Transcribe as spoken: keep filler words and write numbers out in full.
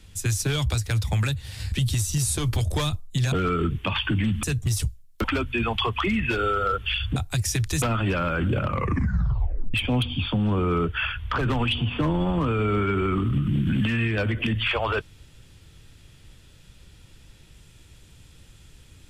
Ses sœurs, Pascal Tremblay, explique ici ce pourquoi il a euh, parce que d'une cette mission. Le club des entreprises euh, a accepté ça. Il y a, il y a des échanges qui sont euh, très enrichissants euh, les, avec les différents